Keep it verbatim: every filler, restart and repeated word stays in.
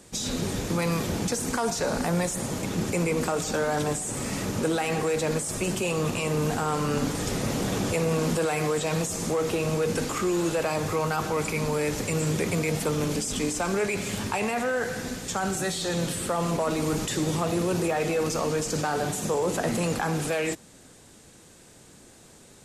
When just culture, I miss Indian culture. I miss the language. I miss speaking in um, in the language. I miss working with the crew that I've grown up working with in the Indian film industry. So I'm really, I never transitioned from Bollywood to Hollywood. The idea was always to balance both. I think I'm very